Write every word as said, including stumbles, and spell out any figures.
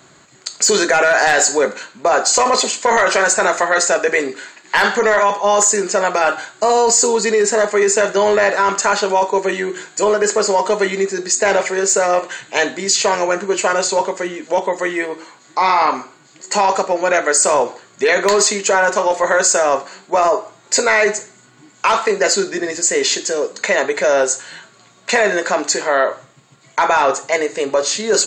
Susie got her ass whipped. But so much for her trying to stand up for herself. They've been amping her up all season, telling about, oh, Susie, you need to stand up for yourself. Don't let um, Tasha walk over you. Don't let this person walk over you. You need to be stand up for yourself and be stronger when people are trying to walk over you, walk over you, um, talk up and whatever. So there goes she trying to talk over herself. Well, tonight, I think that Susie didn't need to say shit to Kenya because Kenya didn't come to her about anything, but she just